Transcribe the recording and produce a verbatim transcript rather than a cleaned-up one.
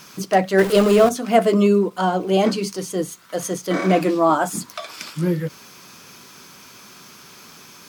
inspector, and we also have a new uh, land use assist- assistant, Megan Ross. Megan.